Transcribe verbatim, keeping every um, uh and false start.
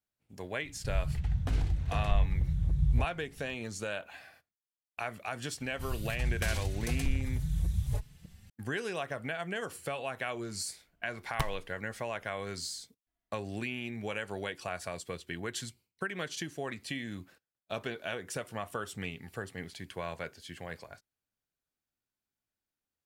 the weight stuff, um, my big thing is that I've I've just never landed at a lean. Really, like I've ne- I've never felt like I was, as a powerlifter, I've never felt like I was a lean whatever weight class I was supposed to be, which is pretty much two forty-two up at, except for my first meet. My first meet was two twelve at the two twenty class.